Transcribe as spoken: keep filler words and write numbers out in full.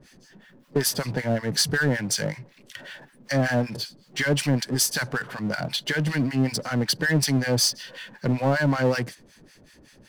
is something I'm experiencing. And judgment is separate from that. Judgment means I'm experiencing this, and why am I like